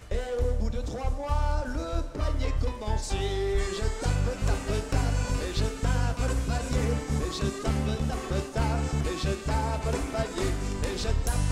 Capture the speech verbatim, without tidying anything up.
Et au bout de trois mois, le panier commençait. Je tape, tape, tape, et je tape le panier. Et je tape, tape, tape, et je tape le panier. Et je tape.